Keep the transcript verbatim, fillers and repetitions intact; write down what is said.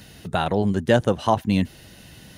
the battle and the death of Hophni and